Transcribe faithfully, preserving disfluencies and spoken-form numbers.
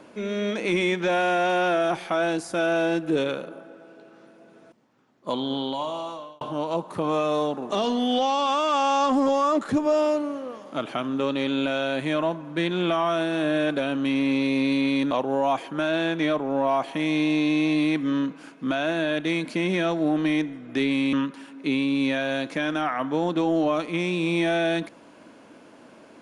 إذا حسد. الله أكبر الله أكبر. الحمد لله رب العالمين الرحمن الرحيم مالك يوم الدين إياك نعبد وإياك